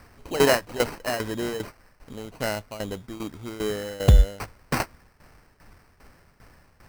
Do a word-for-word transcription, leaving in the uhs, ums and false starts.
play that just as it is. Let me try and find a beat here.